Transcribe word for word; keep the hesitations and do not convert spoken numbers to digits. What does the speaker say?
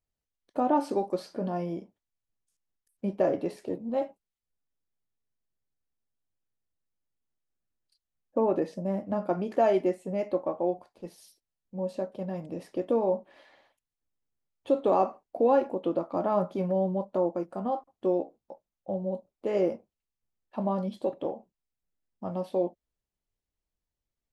からすごく少ないみたいですけどね。そうですね。なんか「みたいですね」とかが多くて、す申し訳ないんですけど、ちょっと、あ、怖いことだから疑問を持った方がいいかなとお思って、たまに人と話そう